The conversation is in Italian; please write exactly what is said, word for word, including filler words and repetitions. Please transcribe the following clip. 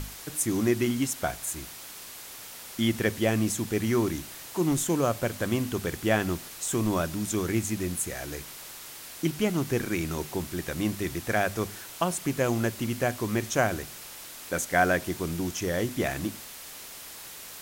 degli spazi. I tre piani superiori, con un solo appartamento per piano, sono ad uso residenziale. Il piano terreno, completamente vetrato, ospita un'attività commerciale. La scala che conduce ai piani